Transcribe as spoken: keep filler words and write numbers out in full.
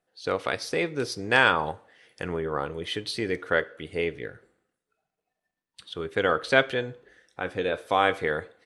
So if I save this now and we run, we should see the correct behavior. So we've hit our exception. I've hit F five here.